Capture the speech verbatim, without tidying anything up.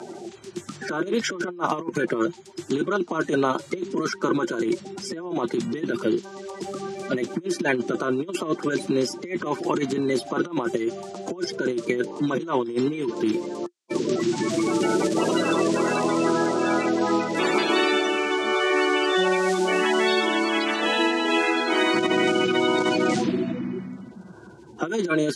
शारीरिक शोषणના આરોપ હેઠળ લિબરલ પાર્ટીના એક પુરુષ કર્મચારી સેવામાંથી બેદખલ અને ક્વીન્સલેન્ડ તથા ન્યૂ સાઉથ વેલ્સની સ્ટેટ ઓફ ઓરિજિનની સ્પર્ધા માટે કોચ તરીકે મહિલાઓની નિયુક્તિ. હવે જાણીએ